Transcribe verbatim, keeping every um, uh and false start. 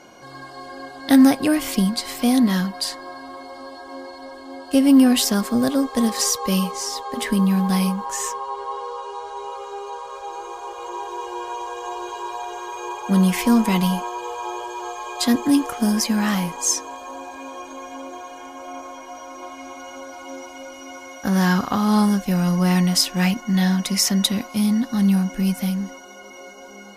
and let your feet fan out, giving yourself a little bit of space between your legs. When you feel ready, gently close your eyes. Allow all of your awareness right now to center in on your breathing.